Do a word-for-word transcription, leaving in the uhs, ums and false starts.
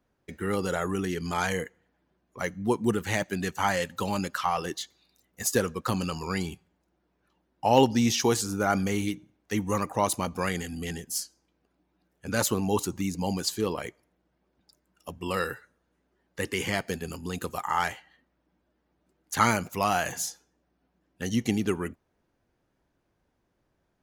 a girl that I really admired, like what would have happened if I had gone to college instead of becoming a Marine? All of these choices that I made, they run across my brain in minutes. And that's what most of these moments feel like, a blur, that they happened in a blink of an eye. Time flies. Now you can either regret